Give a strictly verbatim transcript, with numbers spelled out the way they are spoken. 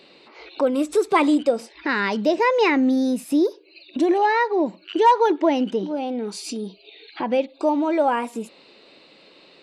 Con estos palitos. Ay, déjame a mí, ¿sí? Yo lo hago. Yo hago el puente. Bueno, sí. A ver cómo lo haces.